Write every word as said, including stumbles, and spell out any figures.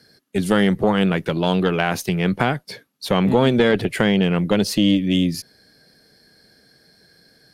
is very important, like the longer lasting impact. So I'm mm. going there to train, and I'm going to see these